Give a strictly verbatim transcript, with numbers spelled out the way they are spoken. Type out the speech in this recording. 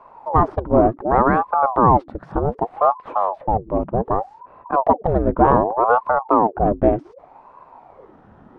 Whilst at work, Marius and the boys took some of the fat trees we had brought with us and put them in the ground where they thought they would grow best.